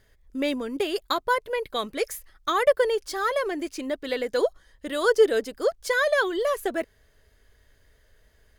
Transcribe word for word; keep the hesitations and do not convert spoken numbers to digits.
మేముండే apartment complex ఆడుకునే చాలా మంది చిన్న పిల్లలతో రోజురోజుకు చాలా ఉల్లాసభరితంగా మారుతోంది.